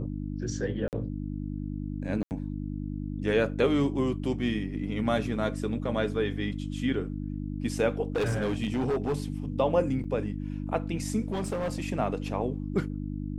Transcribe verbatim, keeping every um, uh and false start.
Você segue ela. É, não. E aí até o, o YouTube imaginar que você nunca mais vai ver e te tira, que isso aí acontece, é. né? Hoje em dia o robô se dá uma limpa ali. Ah, tem cinco anos que você não assiste nada. Tchau.